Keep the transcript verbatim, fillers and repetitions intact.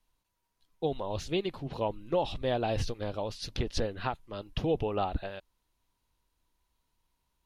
Um aus wenig Hubraum noch mehr Leistung herauszukitzeln, hat man Turbolader.